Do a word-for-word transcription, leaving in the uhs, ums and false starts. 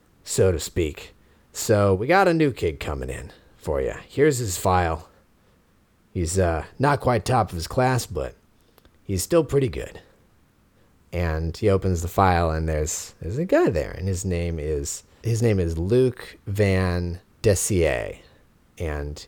so to speak. So we got a new kid coming in for you. Here's his file. He's uh, not quite top of his class, but he's still pretty good. And he opens the file, and there's there's a guy there, and his name is his name is Luc Van Dessier, and